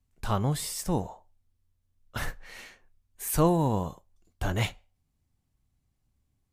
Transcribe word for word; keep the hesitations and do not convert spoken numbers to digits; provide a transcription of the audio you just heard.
楽しそう。そうだね。